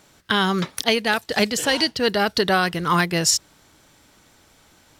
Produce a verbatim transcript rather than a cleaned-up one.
Um, I adopt. I decided to adopt a dog in August